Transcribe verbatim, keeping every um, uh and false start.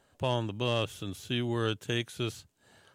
on the bus and see where it takes us.